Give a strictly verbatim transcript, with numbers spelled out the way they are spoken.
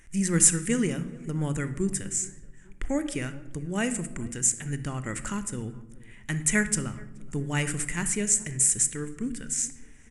These were Servilia, the mother of Brutus, Porcia, the wife of Brutus and the daughter of Cato, and Tertulla, the wife of Cassius and sister of Brutus.